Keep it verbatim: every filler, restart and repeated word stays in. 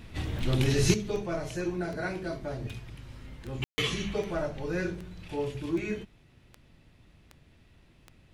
Los necesito para hacer una gran campaña. Los necesito para poder construir